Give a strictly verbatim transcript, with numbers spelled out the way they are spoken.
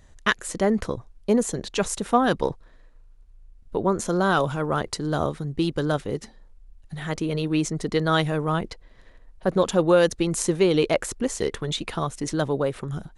accidental, innocent, justifiable. But once allow her right to love and be beloved, and had he any reason to deny her right? Had not her words been severely explicit when she cast his love away from her?